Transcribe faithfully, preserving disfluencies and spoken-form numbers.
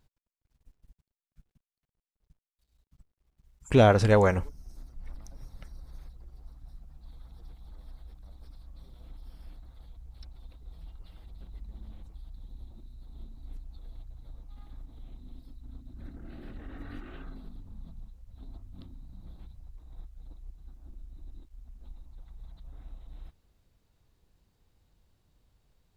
Claro, sería bueno.